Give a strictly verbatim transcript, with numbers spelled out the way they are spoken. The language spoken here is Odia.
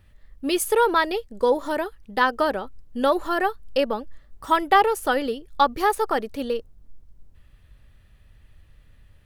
ମିଶ୍ରମାନେ ଗୌହର, ଡାଗର, ନୌହର ଏବଂ ଖଣ୍ଡାର ଶୈଳୀ ଅଭ୍ୟାସ କରିଥିଲେ ।